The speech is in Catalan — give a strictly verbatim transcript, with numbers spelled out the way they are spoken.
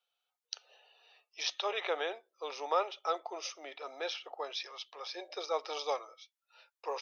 Històricament, els humans han consumit amb més freqüència les placentes d'altres dones, però